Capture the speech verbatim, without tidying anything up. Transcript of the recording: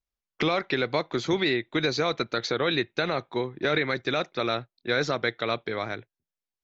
Clarkile pakkus huvi, kuidas jaotatakse rollid Tänaku, Jari-Mati Latvala ja Esa-Pekka Lapi vahel.